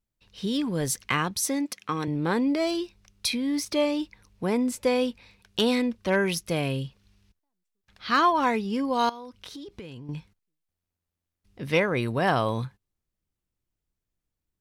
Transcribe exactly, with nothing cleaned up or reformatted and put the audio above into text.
He was absent on Monday, Tuesday, Wednesday, and Thursday. How are you all keeping? Very well.